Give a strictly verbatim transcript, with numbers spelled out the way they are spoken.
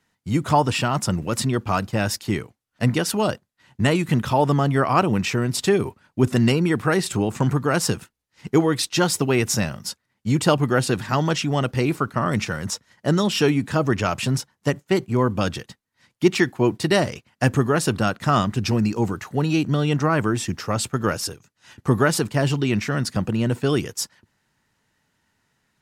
You call the shots on what's in your podcast queue. And guess what? Now you can call them on your auto insurance too with the Name Your Price tool from Progressive. It works just the way it sounds. You tell Progressive how much you want to pay for car insurance, and they'll show you coverage options that fit your budget. Get your quote today at Progressive dot com to join the over twenty-eight million drivers who trust Progressive. Progressive Casualty Insurance Company and Affiliates.